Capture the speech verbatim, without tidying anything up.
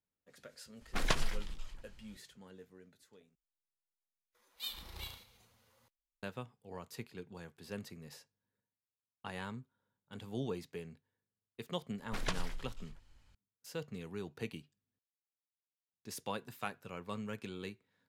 expect some considerable abuse to my liver in between. Clever or articulate way of presenting this. I am, and have always been, if not an out-and-out glutton, certainly a real piggy. Despite the fact that I run regularly,